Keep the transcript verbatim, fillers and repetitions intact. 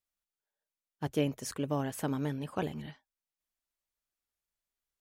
Att jag inte skulle vara samma människa längre.